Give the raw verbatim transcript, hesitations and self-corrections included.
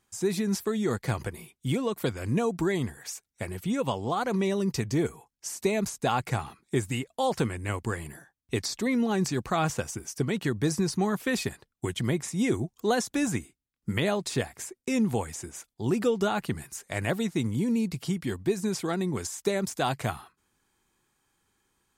Decisions for your company. You look for the no-brainers. And if you have a lot of mailing to do, Stamps dot com is the ultimate no-brainer. It streamlines your processes to make your business more efficient, which makes you less busy. Mail checks, invoices, legal documents, and everything you need to keep your business running with Stamps dot com.